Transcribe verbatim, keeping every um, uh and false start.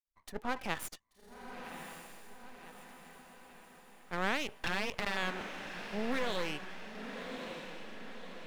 to the podcast. All right. I am really